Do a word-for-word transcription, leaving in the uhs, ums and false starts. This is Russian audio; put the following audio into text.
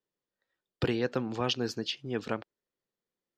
При этом важное значение в рамках